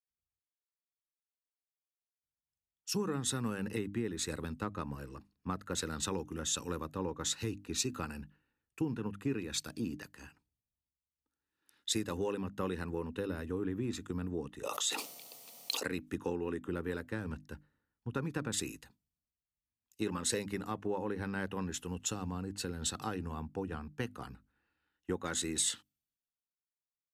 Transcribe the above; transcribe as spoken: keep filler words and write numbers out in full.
Suoraan sanoen ei Pielisjärven takamailla, Matkaselän Salokylässä oleva talokas Heikki Sikanen tuntenut kirjasta iitäkään. Siitä huolimatta oli hän voinut elää jo yli viisikymmenvuotiaaksi. Rippikoulu oli kyllä vielä käymättä, mutta mitäpä siitä. Ilman senkin apua oli hän näet onnistunut saamaan itsellensä ainoan pojan Pekan, joka siis